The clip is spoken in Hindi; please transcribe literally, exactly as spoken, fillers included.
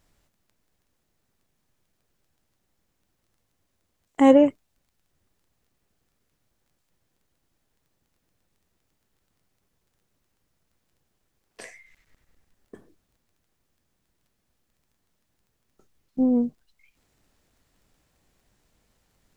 अरे हम्म